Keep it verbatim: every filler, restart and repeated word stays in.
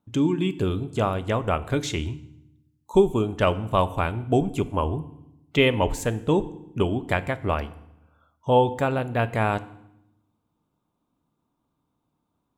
trú lý tưởng cho giáo đoàn khất sĩ. Khu vườn rộng vào khoảng bốn mươi mẫu, tre mọc xanh tốt, đủ cả các loại. Hồ Kalandaka